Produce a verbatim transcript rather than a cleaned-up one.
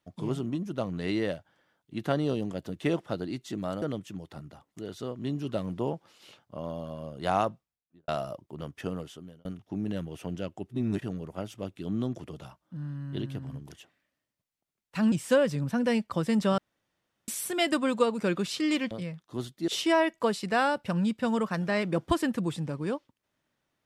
그것은 예. 민주당 내에 이탄희 의원 같은 개혁파들이 있지만 넘지 못한다. 그래서 민주당도 어, 야합이라는 표현을 쓰면은 국민의 뭐 손잡고 빙의평으로 갈 수밖에 없는 구도다. 음. 이렇게 보는 거죠. 당 있어요 지금 상당히 거센 저항 있음에도 불구하고 결국 실리를 어, 예. 그것을 띄... 취할 것이다. 병리평으로 간다에 몇 퍼센트 보신다고요?